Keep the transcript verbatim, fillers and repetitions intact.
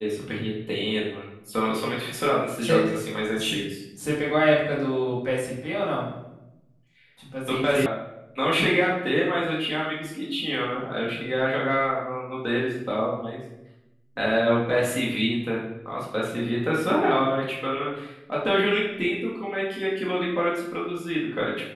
Super Nintendo. Sou, sou muito fissurado nesses jogos assim mais antigos. Você pegou a época do P S P ou não? Tipo Do assim, que. P S não cheguei a ter, mas eu tinha amigos que tinham, né? Aí eu cheguei a jogar no, no deles e tal, mas é o P S Vita. Nossa, o P S Vita é surreal, né? Tipo, eu não- até hoje eu não entendo como é que aquilo ali parou de ser produzido, cara. Tipo,